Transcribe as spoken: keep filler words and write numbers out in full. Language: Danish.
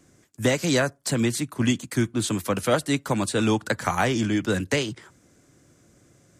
hvad kan jeg tage med til kollegiekøkkenet, som for det første ikke kommer til at lugte af karry i løbet af en dag,